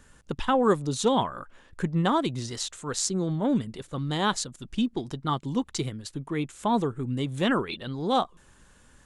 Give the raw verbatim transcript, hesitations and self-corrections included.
The power of the Tsar could not exist for a single moment if the mass of the people did not look to him as the great father whom they venerate and love.